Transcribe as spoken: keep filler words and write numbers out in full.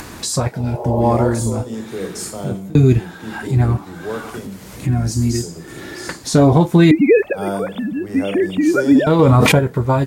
cycle out the water and the, the food, you know, you know, as needed. So hopefully, uh, we have been training. Oh, and I'll try to provide